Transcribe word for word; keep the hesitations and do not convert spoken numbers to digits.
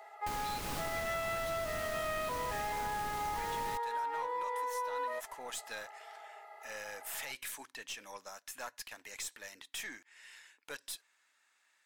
Notwithstanding, of course, the uh, fake footage and all that, that can be explained too. But